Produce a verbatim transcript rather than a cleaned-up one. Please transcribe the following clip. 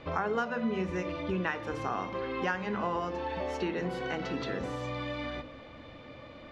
Our love of music unites us all, young and old, students and teachers.